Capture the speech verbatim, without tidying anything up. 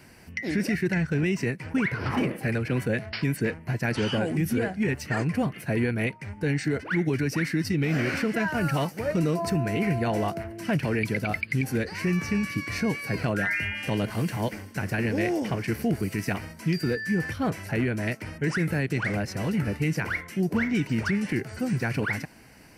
石器时代很危险，会打猎才能生存，因此大家觉得女子越强壮才越美。但是如果这些石器美女生在汉朝，可能就没人要了。汉朝人觉得女子身轻体瘦才漂亮。到了唐朝，大家认为胖是富贵之相，女子越胖才越美。而现在变成了小脸的天下，五官立体精致更加受大家